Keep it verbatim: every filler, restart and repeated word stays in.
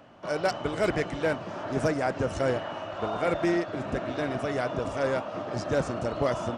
لا بالغربي كلان يضيع الدفخايه، بالغربي التكلان يضيع الدفخايه، ازداف نتاع ربوع الثم